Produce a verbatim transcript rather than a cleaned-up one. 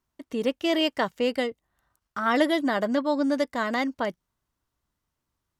തിരക്കേറിയ കഫേകൾ, ആളുകൾ നടന്നുപോകുന്നത് കാണാൻ പ